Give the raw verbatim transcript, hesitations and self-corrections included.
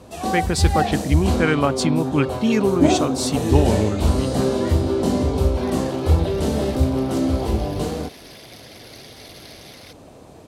Cred că se face trimitere la ținutul Tirului și al Sidonului.